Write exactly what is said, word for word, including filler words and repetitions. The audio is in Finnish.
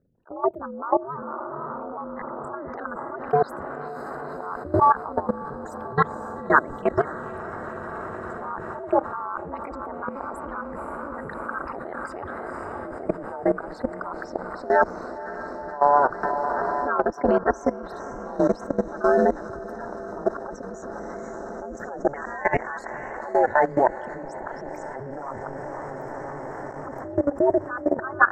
Laitetaan nauhoja. Kuuntelemme podcastia. Minä olen Sinne Janikirja. Tällä kertaa me käsitellään taas ihan uuden aiheasia. kaksikymmentäkaksi asiaa. Nautiskelin tässä yhdessä noille siis tanskalaisen aiheasia. Mistä asiassa ei ole. Me tiedetään, että aina